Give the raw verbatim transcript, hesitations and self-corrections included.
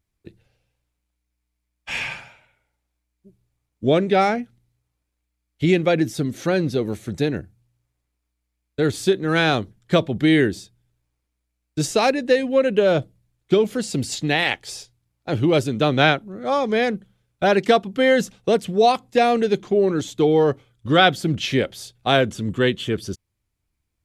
One guy, he invited some friends over for dinner. They're sitting around, a couple beers. Decided they wanted to go for some snacks. I mean, who hasn't done that? Oh, man, had a couple beers. Let's walk down to the corner store, grab some chips. I had some great chips this